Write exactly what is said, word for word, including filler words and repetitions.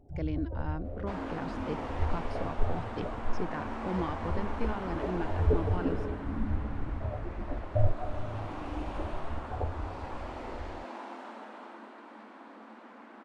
Askelin äh, rohkeasti katsoa kohti sitä omaa potentiaalia ja ymmärtää, että mä oon paljon